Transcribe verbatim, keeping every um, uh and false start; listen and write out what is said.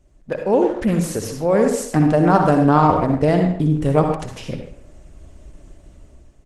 The old prince's voice and another now and then interrupted him.